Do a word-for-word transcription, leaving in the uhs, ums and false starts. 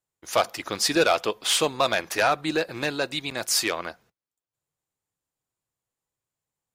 Infatti considerato sommamente abile nella divinazione.